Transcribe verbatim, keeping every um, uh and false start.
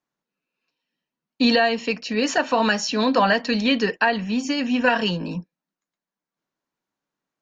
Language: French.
Il a effectué sa formation dans l'atelier de Alvise Vivarini.